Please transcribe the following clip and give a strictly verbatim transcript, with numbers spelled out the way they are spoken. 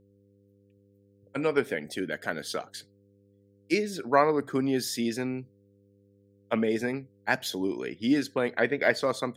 Another thing, too, that kind of sucks. Is Ronald Acuna's season amazing? Absolutely. He is playing, I think I saw something